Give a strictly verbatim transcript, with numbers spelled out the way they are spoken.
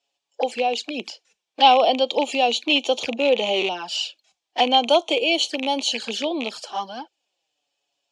Of juist niet. Nou, en dat of juist niet, dat gebeurde helaas. En nadat de eerste mensen gezondigd hadden,